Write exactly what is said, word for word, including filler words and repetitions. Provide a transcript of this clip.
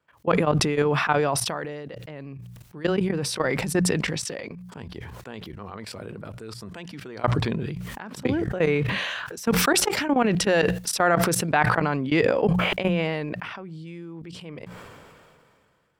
what y'all do, how y'all started, and really hear the story because it's interesting. Thank you. Thank you. No, I'm excited about this, and thank you for the opportunity. Absolutely. So first, I kind of wanted to start off with some background on you and how you became